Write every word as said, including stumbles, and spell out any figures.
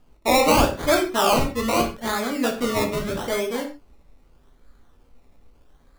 All right, so far, remarked Alan, looking over her shoulder.